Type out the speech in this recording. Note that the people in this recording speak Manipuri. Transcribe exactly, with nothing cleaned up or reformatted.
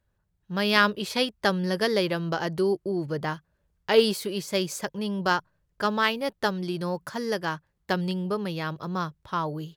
ꯃꯌꯥꯝ ꯏꯁꯩ ꯇꯝꯂꯒ ꯂꯩꯔꯝꯕ ꯑꯗꯨ ꯎꯕꯗ ꯑꯩꯁꯨ ꯏꯁꯩ ꯁꯛꯅꯤꯡꯕ, ꯀꯃꯥꯏꯅ ꯇꯝꯂꯤꯅꯣ ꯈꯜꯂꯒ ꯇꯝꯅꯤꯡꯕ ꯃꯌꯥꯝ ꯑꯃ ꯐꯥꯎꯢ꯫